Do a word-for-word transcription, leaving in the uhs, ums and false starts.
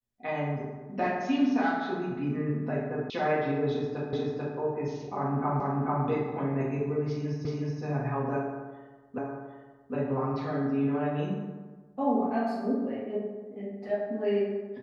And that seems to actually been like the strategy was just to just to focus on on on Bitcoin. Like it really seems seems to have held up like long term. Do you know what I mean? Oh, absolutely. It it definitely